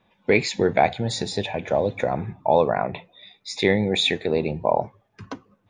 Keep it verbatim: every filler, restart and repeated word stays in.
Brakes were vacuum-assisted hydraulic drum all-around, steering recirculating ball.